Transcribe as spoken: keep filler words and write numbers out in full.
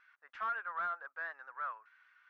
They trotted around a bend in the road.